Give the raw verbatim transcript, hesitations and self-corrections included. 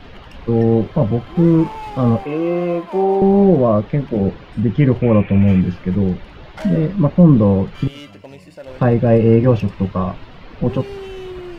と、まあ、僕、あの、英語は結構できる方だと思うんですけど、で、まあ、今度、海外営業職とかをちょっと